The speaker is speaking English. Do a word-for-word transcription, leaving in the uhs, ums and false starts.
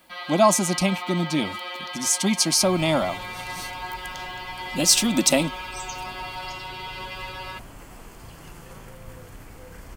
What else is a tank gonna do? The streets are so narrow. That's true, the tank